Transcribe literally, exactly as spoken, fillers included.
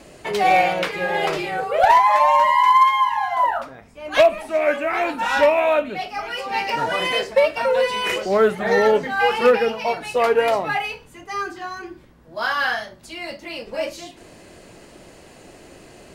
Upside down, Sean! Make a wish, make a wish, make a wish! Why is the world freaking upside down? Sit down, Sean. One, two, three, wish.